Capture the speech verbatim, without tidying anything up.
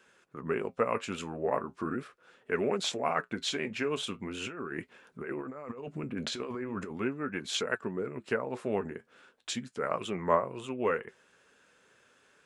The mail pouches were waterproof, and once locked at Saint Joseph, Missouri, they were not opened until they were delivered in Sacramento, California, two thousand miles away.